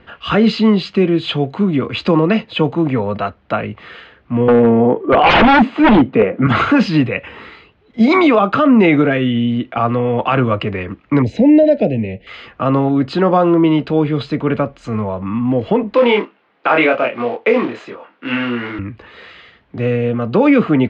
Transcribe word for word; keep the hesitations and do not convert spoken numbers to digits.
配信してる職業、人のね、職業だったり、もう、ありすぎて、マジで、意味わかんねえぐらい、あの、あるわけで。でもそんな中でね、あの、うちの番組に投票してくれたっつうのは、もう本当にありがたい。もう縁ですよ。うん。で、まあ、どういう風に